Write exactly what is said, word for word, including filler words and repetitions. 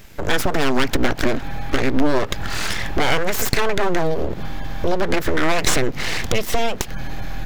That's one thing I liked about the, the book. But, and this is kind of going to go a little bit different direction. Do you think